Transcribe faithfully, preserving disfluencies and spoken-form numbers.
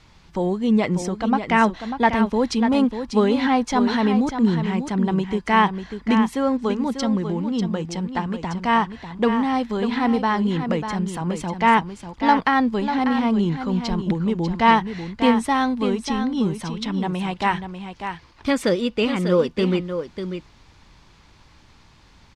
phố ghi nhận số ca mắc cao là thành phố Hồ Chí Minh với hai trăm hai mươi mốt nghìn hai trăm năm mươi tư ca, Bình Dương với một trăm mười bốn nghìn bảy trăm tám mươi tám ca, Đồng Nai với hai mươi ba nghìn bảy trăm sáu mươi sáu ca, Long An với hai mươi hai nghìn không trăm bốn mươi tư ca, Tiền Giang với chín nghìn sáu trăm năm mươi hai ca. Theo Sở Y tế Hà Nội, từ